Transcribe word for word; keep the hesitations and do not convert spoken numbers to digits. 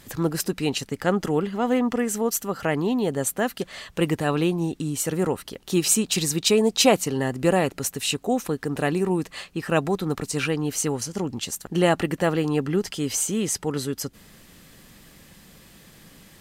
Это многоступенчатый контроль во время производства, хранения, доставки, приготовления и сервировки. кей эф си чрезвычайно тщательно отбирает поставщиков и контролирует их работу на протяжении всего сотрудничества. Для приготовления блюд кей эф си используются